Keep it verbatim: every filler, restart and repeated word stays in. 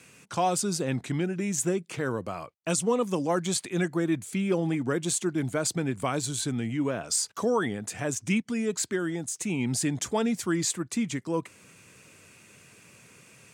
causes, and communities they care about. As one of the largest integrated fee-only registered investment advisors in the U S, Corient has deeply experienced teams in twenty-three strategic locations.